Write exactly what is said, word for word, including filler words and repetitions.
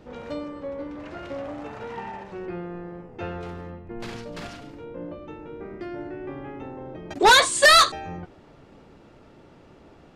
What's up?